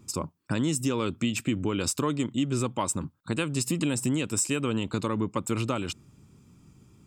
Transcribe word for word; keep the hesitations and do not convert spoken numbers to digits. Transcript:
Они сделают пи эйч пи более строгим и безопасным. Хотя в действительности нет исследований, которые бы подтверждали,